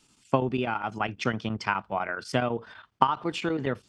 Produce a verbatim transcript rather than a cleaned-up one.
phobia of like drinking tap water. So AquaTrue, their